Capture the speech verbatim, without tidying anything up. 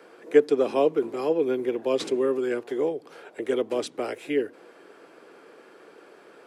get to the hub in Belleville, and then get a bus to wherever they have to go, and get a bus back here.